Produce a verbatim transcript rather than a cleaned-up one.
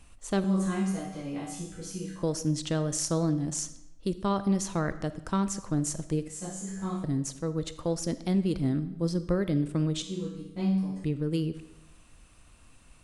Several times that day, as he perceived Coulson's jealous sullenness, he thought in his heart that the consequence of the excessive confidence for which Coulson envied him was a burden from which he would be thankful to be relieved.